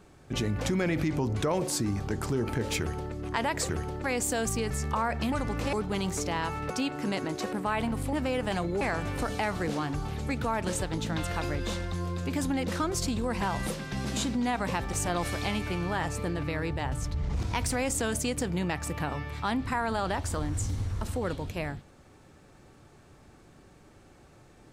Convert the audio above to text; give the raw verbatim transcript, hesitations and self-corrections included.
Too many people don't see the clear picture. At X-Ray Associates, our inimitable award-winning staff, deep commitment to providing innovative and aware for everyone, regardless of insurance coverage. Because when it comes to your health, you should never have to settle for anything less than the very best. X-Ray Associates of New Mexico. Unparalleled excellence, affordable care.